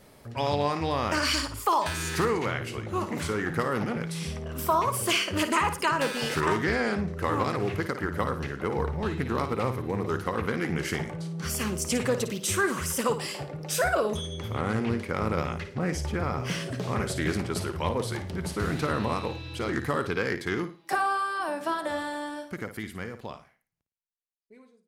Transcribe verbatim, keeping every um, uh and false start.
All online. Uh, false. True, actually. Oh. You can sell your car in minutes. False? That's gotta be... True again. Carvana will pick up your car from your door, or you can drop it off at one of their car vending machines. Sounds too good to be true, so... True! Finally caught on. Nice job. Honesty isn't just their policy, it's their entire model. Sell your car today, too. Carvana. Pickup fees may apply.